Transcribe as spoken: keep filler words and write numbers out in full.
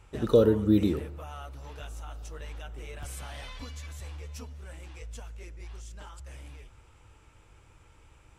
recorded video.